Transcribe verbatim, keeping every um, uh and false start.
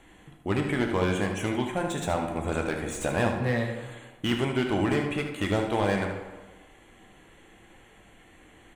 올림픽을 도와주신 중국 현지 자원봉사자들 계시잖아요. 네. 이분들도 올림픽 기간 동안에는